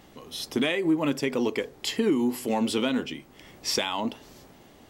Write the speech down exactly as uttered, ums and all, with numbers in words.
Today we want to take a look at two forms of energy, sound